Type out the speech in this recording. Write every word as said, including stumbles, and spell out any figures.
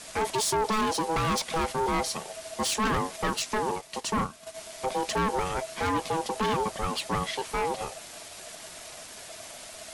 After some days of Ma's careful nursing, the swallow felt strong enough to talk, and he told Ma how he came to be in the place where she found her.